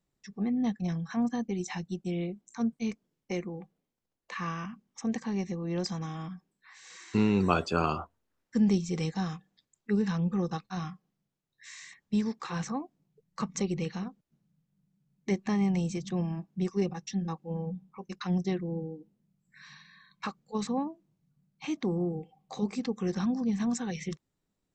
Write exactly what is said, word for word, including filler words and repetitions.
그리고 맨날 그냥 상사들이 자기들 선택대로 다 선택하게 되고 이러잖아. 음, 맞아. 근데 이제 내가 여기가 안 그러다가 미국 가서 갑자기 내가 내 딴에는 이제 좀 미국에 맞춘다고 그렇게 강제로 바꿔서 해도 거기도 그래도 한국인 상사가 있을